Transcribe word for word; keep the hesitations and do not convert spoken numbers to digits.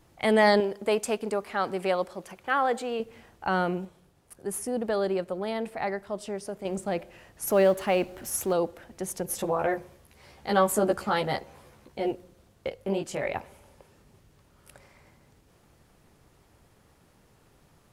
And then they take into account the available technology, um, the suitability of the land for agriculture, so things like soil type, slope, distance to water, and also the climate in, in each area.